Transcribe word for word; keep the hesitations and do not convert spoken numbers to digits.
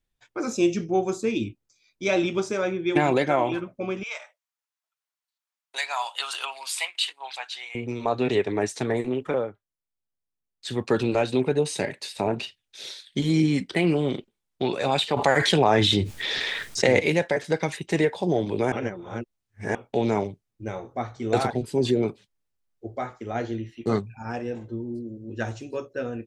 Mas assim, é de boa você ir. E ali você vai viver o Ah, Rio de legal. Janeiro como ele é. Legal. Eu, eu sempre tive vontade de ir em Madureira, mas também nunca tive oportunidade, nunca deu certo, sabe? E tem um, um- eu acho que é o Parque Lage. É, ele é perto da Cafeteria Colombo, não é? Ah, não, ah, É, ou não? não. O Parque Eu tô Lage, confundindo. o Parque Lage, ele fica Ah, na área do Jardim Botânico.